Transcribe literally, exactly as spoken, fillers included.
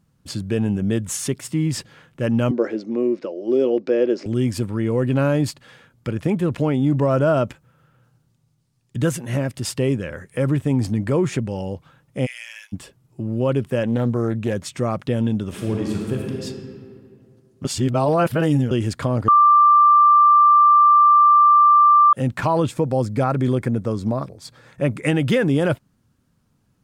This has been in the mid sixties. That number has moved a little bit as leagues have reorganized. But I think to the point you brought up, it doesn't have to stay there. Everything's negotiable. And what if that number gets dropped down into the forties or fifties? Let's see about life. Anything really has conquered. And college football's got to be looking at those models. And, and again, the N F L